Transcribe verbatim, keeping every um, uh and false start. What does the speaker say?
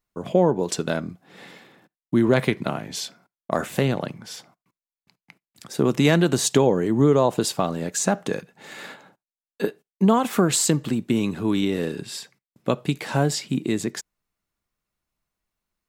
or horrible to them, we recognize our failings. So at the end of the story, Rudolph is finally accepted, not for simply being who he is, but because he is accepted.